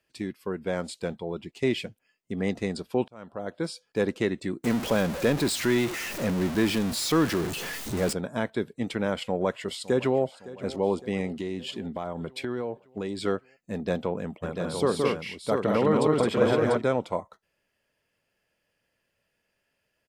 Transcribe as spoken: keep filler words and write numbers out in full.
Institute for Advanced Dental Education. He maintains a full-time practice dedicated to implant dentistry and revision surgery. He has an active international lecture schedule, as well as being engaged in biomaterial, laser, and dental implant research. Doctor Miller, it's a pleasure to have you on Dental Talk.